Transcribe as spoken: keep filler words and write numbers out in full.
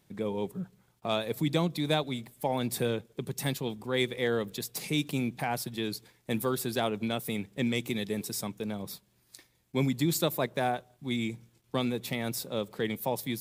go over. Uh, if we don't do that, we fall into the potential of grave error of just taking passages and verses out of nothing and making it into something else. When we do stuff like that, we run the chance of creating false views